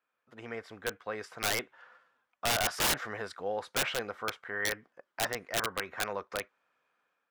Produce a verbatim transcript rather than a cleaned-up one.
that he made some good plays tonight. Uh, aside from his goal, especially in the first period, I think everybody kind of looked like